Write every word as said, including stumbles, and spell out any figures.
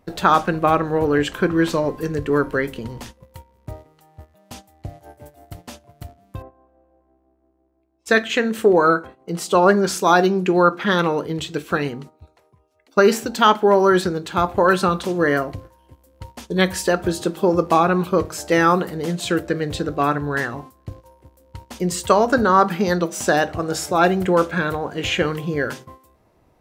The top and bottom rollers could result in the door breaking. Section four. Installing the sliding door panel into the frame. Place the top rollers in the top horizontal rail. The next step is to pull the bottom hooks down and insert them into the bottom rail. Install the knob handle set on the sliding door panel as shown here.